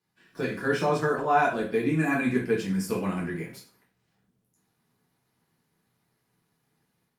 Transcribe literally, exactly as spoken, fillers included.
Clayton Kershaw's hurt a lot. Like, they didn't even have any good pitching. They still won one hundred games.